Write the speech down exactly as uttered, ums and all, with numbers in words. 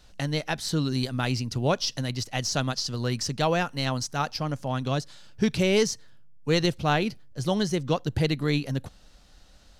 and they're absolutely amazing to watch, and they just add so much to the league. So go out now and start trying to find guys. Who cares where they've played? As long as they've got the pedigree and the